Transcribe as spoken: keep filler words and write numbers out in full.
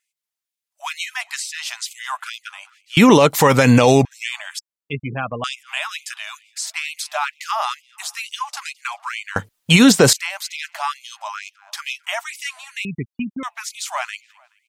When you make decisions for your company, you look for the no-brainers. If you have a lot of mailing to do, Stamps dot com is the ultimate no-brainer. Use the Stamps dot com mobile app to make everything you need to keep your business running.